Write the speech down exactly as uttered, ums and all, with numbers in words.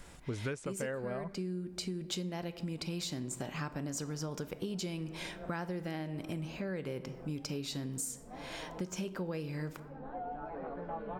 Was this a These farewell? Occur due to genetic mutations that happen as a result of aging rather than inherited mutations. The takeaway here